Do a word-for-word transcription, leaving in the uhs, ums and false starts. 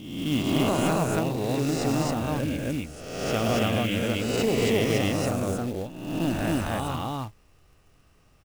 三国想到想到你，想到你的名字就会联想到三国。哎啊！